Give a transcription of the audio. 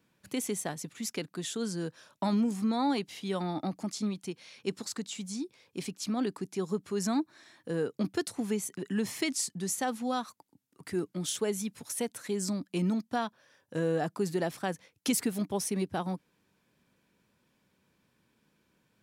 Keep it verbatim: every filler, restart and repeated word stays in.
C'est ça, c'est plus quelque chose en mouvement et puis en, en continuité. Et pour ce que tu dis, effectivement, le côté reposant, euh, on peut trouver le fait de, de savoir qu'on choisit pour cette raison et non pas euh, à cause de la phrase « Qu'est-ce que vont penser mes parents ?»